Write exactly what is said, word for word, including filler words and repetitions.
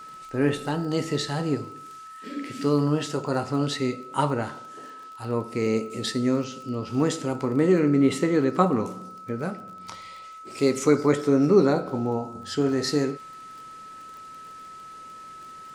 pero es tan necesario que todo nuestro corazón se abra a lo que el Señor nos muestra por medio del ministerio de Pablo, ¿verdad? Que fue puesto en duda, como suele ser